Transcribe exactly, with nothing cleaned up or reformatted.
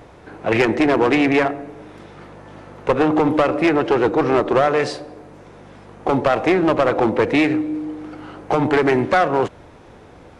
Argentina, Bolivia, podemos compartir nuestros recursos naturales, compartirnos para competir, complementarnos.